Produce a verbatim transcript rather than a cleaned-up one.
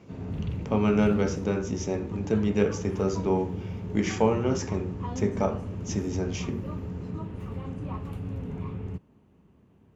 Permanent residence is an intermediate status though which foreigners can take up citizenship